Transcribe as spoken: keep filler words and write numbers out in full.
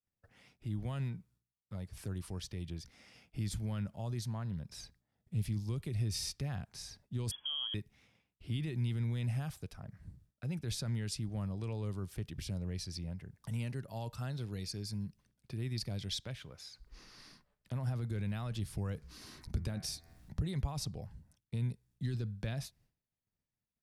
He won like thirty-four stages. He's won all these monuments. And if you look at his stats, you'll see that he didn't even win half the time. I think there's some years he won a little over fifty percent of the races he entered. And he entered all kinds of races. And today these guys are specialists. I don't have a good analogy for it, but that's pretty impossible. And you're the best